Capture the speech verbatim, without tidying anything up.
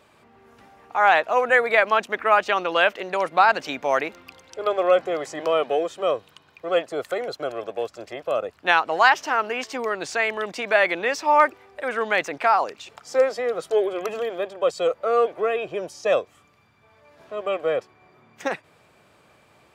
All right, over there we got Munch McCrotch on the left, endorsed by the Tea Party. And on the right there we see Maya Bolshmel, related to a famous member of the Boston Tea Party. Now, the last time these two were in the same room teabagging this hard, they was roommates in college. It says here the sport was originally invented by Sir Earl Grey himself. How about that?